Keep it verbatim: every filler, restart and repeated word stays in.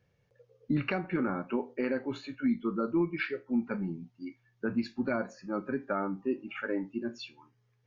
Il campionato era costituito da dodici appuntamenti, da disputarsi in altrettante differenti nazioni.